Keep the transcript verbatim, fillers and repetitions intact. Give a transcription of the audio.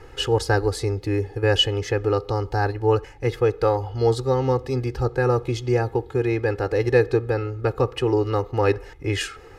és országos szintű verseny is ebből a tantárgyból egyfajta mozgalmat indíthat el a kisdiákok körében, tehát egyre többen bekapcsolódnak majd, és